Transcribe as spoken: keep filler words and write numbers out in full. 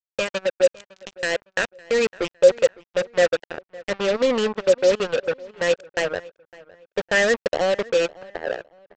and it was uh, not seriously focused, was never done. And the only means of avoiding it was night silence. The silence of all the days of silence.